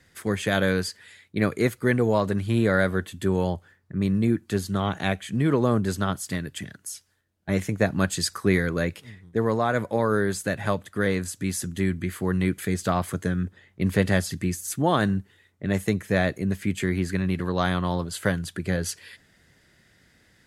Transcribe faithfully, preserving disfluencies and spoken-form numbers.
foreshadows, you know, if Grindelwald and he are ever to duel, I mean, Newt does not actually, Newt alone does not stand a chance. I think that much is clear. Like, mm-hmm. there were a lot of Aurors that helped Graves be subdued before Newt faced off with him in Fantastic Beasts one. And I think that in the future, he's going to need to rely on all of his friends because